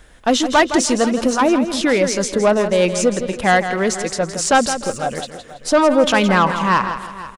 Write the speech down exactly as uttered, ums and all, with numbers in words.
I should like to see them because I am curious as to whether they exhibit the characteristics of the subsequent letters, some of which I now have.